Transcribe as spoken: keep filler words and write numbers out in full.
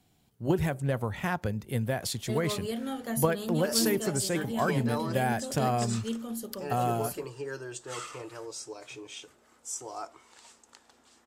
would have never happened in that situation. But let's say, for the sake of argument, that um, and if uh, you look in here, there's no Candela selection sh slot.